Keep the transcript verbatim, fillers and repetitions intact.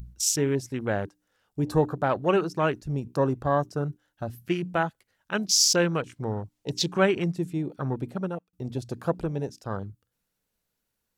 Seriously Red. We talk about what it was like to meet Dolly Parton, her feedback, and so much more. It's a great interview and will be coming up in just a couple of minutes' time.